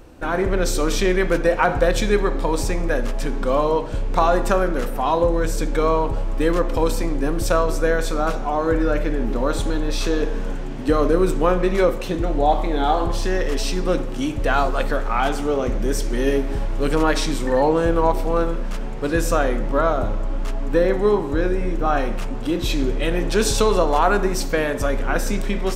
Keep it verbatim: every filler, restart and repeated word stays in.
Not even associated, but they, I bet you they were posting that to go, probably telling their followers to go. They were posting themselves there, so that's already like an endorsement and shit. Yo, there was one video of Kendall walking out and shit, and she looked geeked out, like her eyes were like this big, looking like she's rolling off one. But it's like, bruh, they will really like get you, and it just shows a lot of these fans. Like I see people